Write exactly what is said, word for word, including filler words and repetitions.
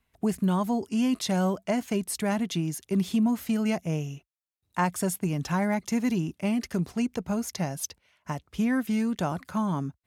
with novel E H L F eight strategies in hemophilia A. Access the entire activity and complete the post-test at peerview dot com